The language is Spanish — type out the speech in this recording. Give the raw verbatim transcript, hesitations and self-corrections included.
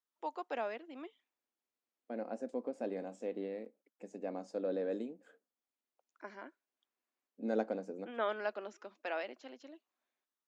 Poco, pero a ver, dime. Bueno, hace poco salió una serie que se llama Solo Leveling. Ajá. No la conoces, ¿no? No, no la conozco, pero a ver, échale, échale.